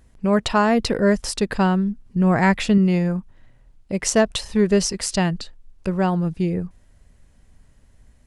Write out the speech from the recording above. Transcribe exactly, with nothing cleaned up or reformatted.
nor tied to earths to come, nor action new, except through this extent, the realm of you.